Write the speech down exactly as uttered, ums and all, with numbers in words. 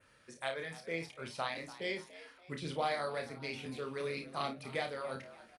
is evidence-based or science-based, which is why our resignations are really, um, together are